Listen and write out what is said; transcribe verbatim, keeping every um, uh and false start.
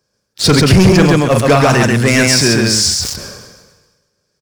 So the kingdom of God advances